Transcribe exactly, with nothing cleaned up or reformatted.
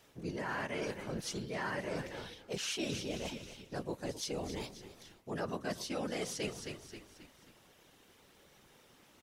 guidare, consigliare e scegliere la vocazione, una vocazione se